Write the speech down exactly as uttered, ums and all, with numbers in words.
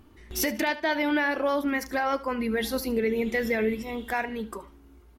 Se trata de un arroz mezclado con diversos ingredientes de origen cárnico.